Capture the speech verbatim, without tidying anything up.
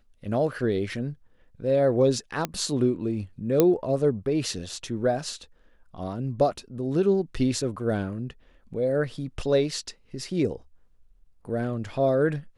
In all creation, there was absolutely no other basis to rest on but the little piece of ground where he placed his heel, ground hard